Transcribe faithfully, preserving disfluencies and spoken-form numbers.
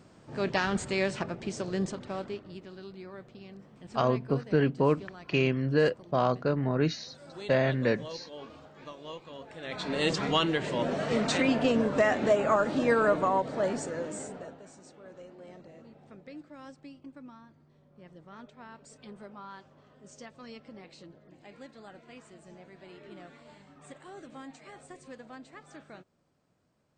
Go downstairs, have a piece of linseed torte, eat a little European. And so out of the report like came the Parker Morris standards. The local connection, and it's wonderful. Intriguing that they are here of all places, that this is where they landed. From Bing Crosby in Vermont, you have the Von Trapps in Vermont. It's definitely a connection. I've lived a lot of places, and everybody, you know, said, oh, the Von Trapps, that's where the Von Trapps are from.